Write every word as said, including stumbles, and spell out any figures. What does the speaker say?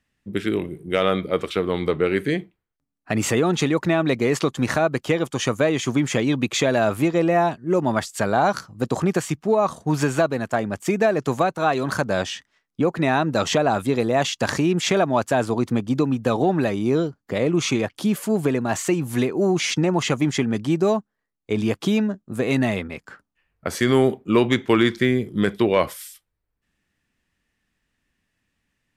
בשידור, גלנט עד עכשיו לא מדבר איתי. הניסיון של יוקנעם לגייס לו תמיכה בקרב תושבי היישובים שהעיר ביקשה להעביר אליה לא ממש צלח, ותוכנית הסיפוח הוזזה בינתיים הצידה לטובת רעיון חדש. יוקנעם דרשה להעביר אליה שטחים של המועצה האזורית מגידו מדרום לעיר, כאלו שיקיפו ולמעשה יבלעו שני מושבים של מגידו, אליקים ועין העמק. עשינו לובי פוליטי מטורף.